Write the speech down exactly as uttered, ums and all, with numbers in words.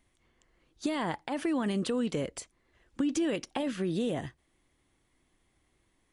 Yeah, everyone enjoyed it. We do it every year.